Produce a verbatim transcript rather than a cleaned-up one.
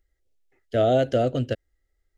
Te voy a, te voy a contar.